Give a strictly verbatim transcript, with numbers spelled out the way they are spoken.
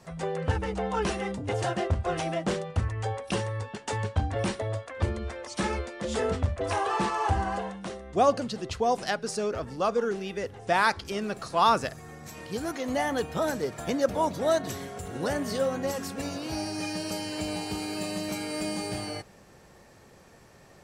Love it or leave it, it's love it or leave it. Welcome to the twelfth episode of Love It or Leave It, Back in the Closet. You're looking down at Pundit, and you're both wondering, when's your next meet?